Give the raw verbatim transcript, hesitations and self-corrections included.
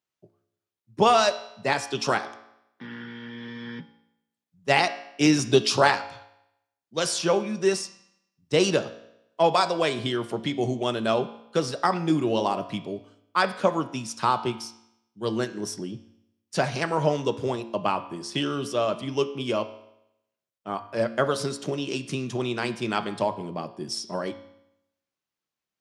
But that's the trap. That is the trap. Let's show you this data. Oh, by the way, here for people who want to know, because I'm new to a lot of people, I've covered these topics relentlessly to hammer home the point about this. Here's, uh, if you look me up, uh, ever since twenty eighteen, twenty nineteen, I've been talking about this, all right?